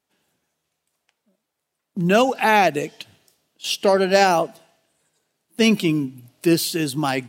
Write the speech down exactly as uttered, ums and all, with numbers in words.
No addict started out thinking, this is my